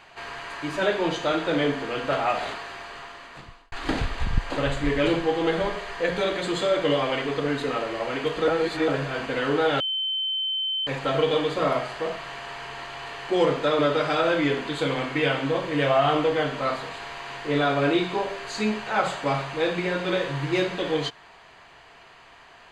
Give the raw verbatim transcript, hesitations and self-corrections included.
y sale constantemente, no está raro. Para explicarle un poco mejor, esto es lo que sucede con los abanicos tradicionales. Los abanicos tradicionales, al tener una está rotando esa aspa, corta una tajada de viento y se lo va enviando y le va dando cantazos. El abanico sin aspa va enviándole viento constante.